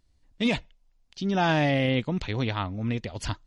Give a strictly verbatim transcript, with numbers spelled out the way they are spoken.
美女，请你来给我们配合一下我们的调查。